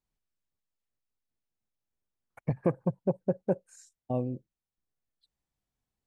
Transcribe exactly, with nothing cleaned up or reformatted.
Abi